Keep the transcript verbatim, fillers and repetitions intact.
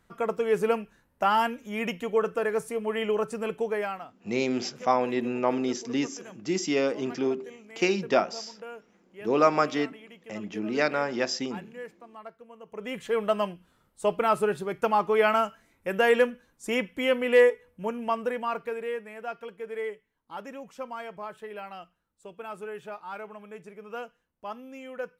കടത്ത് കേസിലും താൻ ഇഡിക്ക് കൊടുത്ത രഹസ്യമൊഴിയിൽ ഉറച്ചു നിൽക്കുകയാണ്. Names found in nominees list this year include Kay Das, Dola Majid and Juliana Yassin. അന്വേഷണം നടക്കുമെന്ന് പ്രതീക്ഷയുണ്ടെന്നും സ്വപ്ന സുരേഷ് വ്യക്തമാക്കുകയാണ്. എന്തായാലും സി പി എമ്മിലെ മുൻ മന്ത്രിമാർക്കെതിരെ നേതാക്കൾക്കെതിരെ അതിരൂക്ഷമായ ഭാഷയിലാണ് സ്വപ്ന സുരേഷ് ആരോപണം ഉന്നയിച്ചിരിക്കുന്നത്. പന്നിയുടെ